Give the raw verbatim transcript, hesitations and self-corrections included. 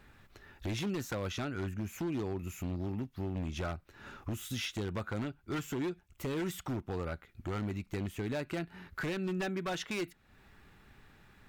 Rejimle savaşan Özgür Suriye ordusunun vurulup vurulmayacağı. Rus Dışişleri Bakanı ÖSO'yu terörist grup olarak görmediklerini söylerken Kremlin'den bir başka yetkili